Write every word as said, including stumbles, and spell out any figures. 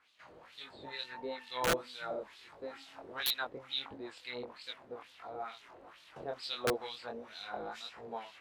Since we as the game goes, uh, there's really nothing new to this game except the uh, pencil logos and uh, nothing more.